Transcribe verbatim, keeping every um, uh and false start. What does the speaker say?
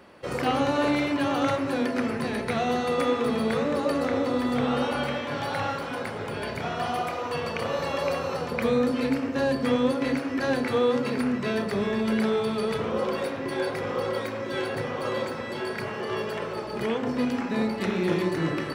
साईं नाम गुण गाओ, गोविंद गोविंद गोविंद बोलो, गोविंद के